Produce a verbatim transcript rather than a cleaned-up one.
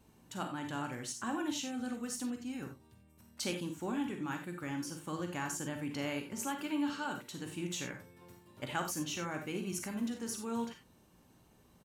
taught my daughters, I want to share a little wisdom with you. Taking four hundred micrograms of folic acid every day is like giving a hug to the future. It helps ensure our babies come into this world